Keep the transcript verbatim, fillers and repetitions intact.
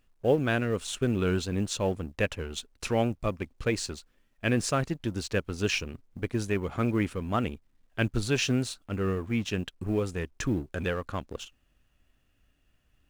all manner of swindlers and insolvent debtors thronged public places and incited to this deposition because they were hungry for money and positions under a regent who was their tool and their accomplice.